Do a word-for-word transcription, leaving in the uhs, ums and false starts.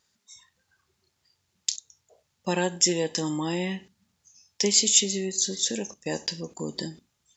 парад девятого мая тысяча девятьсот сорок пятого года